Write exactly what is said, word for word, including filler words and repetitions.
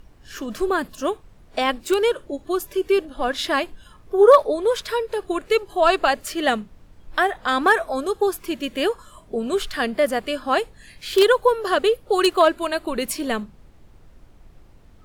শুধুমাত্র একজনের উপস্থিতির ভরসায় পুরো অনুষ্ঠানটা করতে ভয় পাচ্ছিলাম, আর আমার অনুপস্থিতিতেও অনুষ্ঠানটা যাতে হয় সেরকম ভাবেই পরিকল্পনা করেছিলাম।